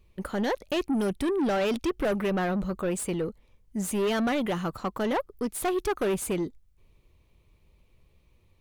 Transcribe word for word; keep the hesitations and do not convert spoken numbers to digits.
খনত এক নতুন লয়েল্টি প্ৰগ্ৰেম আৰম্ভ কৰিছিলো যিয়ে আমাৰ গ্ৰাহকসকলক উৎসাহিত কৰিছিল।